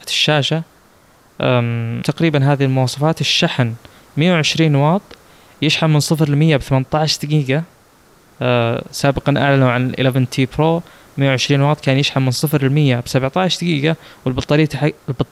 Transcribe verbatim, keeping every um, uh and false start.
الشاشة تقريبا هذه المواصفات. الشحن مئة وعشرين واط، يشحن من صفر لمية بثمانية عشر دقيقة. أه سابقا أعلنوا عن إحدى عشر تي برو مئة وعشرين واط كان يشحن من صفر لمية بسبعة عشر دقيقة، والبطارية تحق...